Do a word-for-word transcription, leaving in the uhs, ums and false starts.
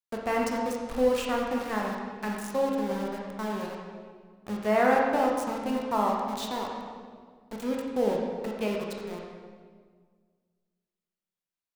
but bent up his poor shrunken hand and sought a moment kindly, and there I felt something hard and sharp, and drew it forth and gave it to him.